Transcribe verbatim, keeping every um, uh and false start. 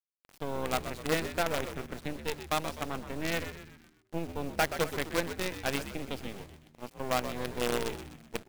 La presidenta, lo ha dicho el presidente, vamos a mantener un contacto frecuente a distintos niveles, no solo a nivel de, de